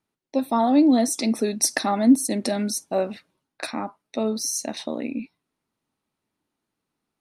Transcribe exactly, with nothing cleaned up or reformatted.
The following list includes common symptoms of colpocephaly.